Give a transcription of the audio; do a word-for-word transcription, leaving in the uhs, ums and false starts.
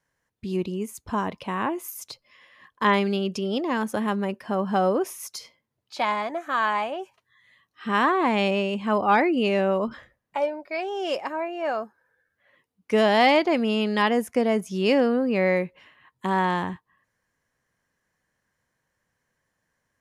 Beauties podcast. I'm Nadine. I also have my co-host, Jen. Hi. Hi. How are you? I'm great. How are you? Good. I mean, not as good as you. You're uh